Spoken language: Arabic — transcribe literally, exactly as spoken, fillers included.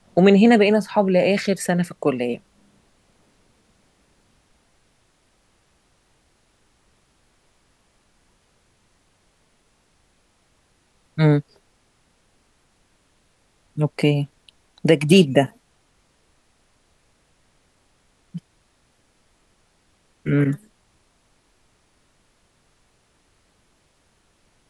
ومن هنا بقينا صحاب لاخر سنه في الكليه. امم. اوكي. ده جديد ده. امم.